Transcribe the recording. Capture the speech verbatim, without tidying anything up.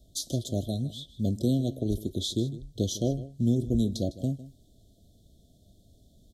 Els barrancs mantenen la qualificació de sòl no urbanitzable.